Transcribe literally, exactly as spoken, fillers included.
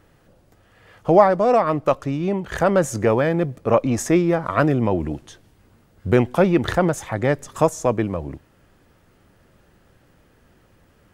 هو عبارة عن تقييم خمس جوانب رئيسية عن المولود. بنقيم خمس حاجات خاصة بالمولود.